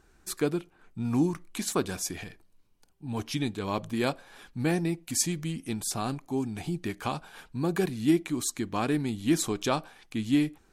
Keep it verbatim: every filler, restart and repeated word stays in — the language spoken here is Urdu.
اس قدر نور کس وجہ سے ہے؟ موچی نے جواب دیا، میں نے کسی بھی انسان کو نہیں دیکھا مگر یہ کہ اس کے بارے میں یہ سوچا کہ یہ